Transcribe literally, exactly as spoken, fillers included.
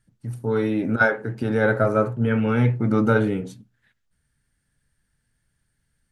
que foi na época que ele era casado com minha mãe e cuidou da gente.